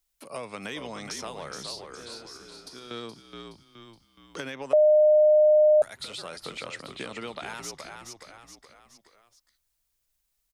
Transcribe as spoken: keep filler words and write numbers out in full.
of enabling, of enabling sellers, sellers to, to enable them to exercise their judgment, you know, to be able to ask.